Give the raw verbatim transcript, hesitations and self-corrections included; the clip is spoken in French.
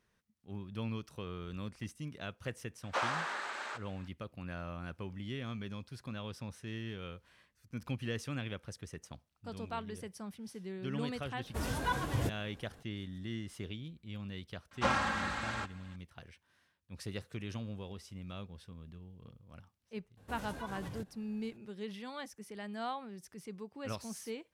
au, dans, notre, euh, dans notre listing à près de sept cents films. Alors, on ne dit pas qu'on n'a pas oublié, hein, mais dans tout ce qu'on a recensé, euh, toute notre compilation, on arrive à presque sept cents. Quand Donc, on parle de sept cents films, c'est de, de long métrage de fiction. On a écarté les séries et on a écarté les moyens métrages. Donc, c'est-à-dire que les gens vont voir au cinéma, grosso modo. Euh, voilà. Et par rapport à d'autres mé- régions, est-ce que c'est la norme ? Est-ce que c'est beaucoup ? Est-ce Alors, qu'on sait ?